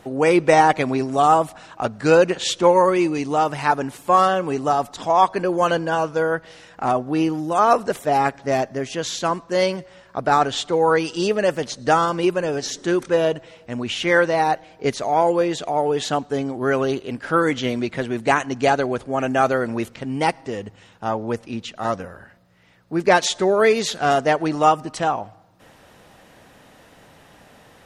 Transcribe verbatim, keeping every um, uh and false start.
way back, and we love a good story. We love having fun. We love talking to one another. Uh, we love the fact that there's just something about a story, even if it's dumb, even if it's stupid, and we share that, it's always, always something really encouraging because we've gotten together with one another and we've connected uh, with each other. We've got stories uh, that we love to tell.